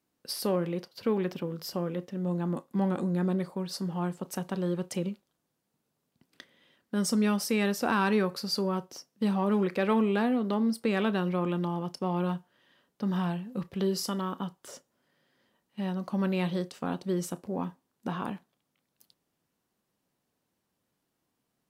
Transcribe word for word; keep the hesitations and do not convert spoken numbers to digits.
sorgligt, otroligt roligt sorgligt. Det är många, många unga människor som har fått sätta livet till. Men som jag ser det så är det ju också så att vi har olika roller och de spelar den rollen av att vara de här upplysarna, att eh, de kommer ner hit för att visa på det här.